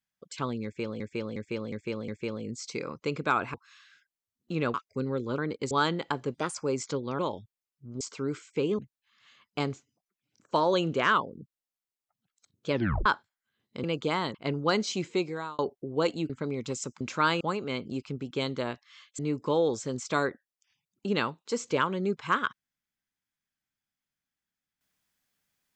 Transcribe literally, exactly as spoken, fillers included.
telling your feeling, your feeling, your feeling, your feeling, your feelings too. Think about how, you know, when we're little, is one of the best ways to learn is through failing and falling down, getting up. And again, and once you figure out what you can from your discipline, trying appointment, you can begin to set new goals and start, you know, just down a new path.